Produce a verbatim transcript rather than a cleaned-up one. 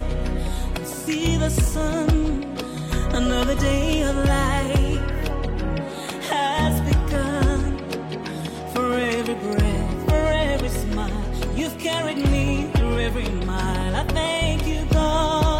See the sun, another day of life has begun. For every breath, for every smile, you've carried me through every mile. I thank you, God.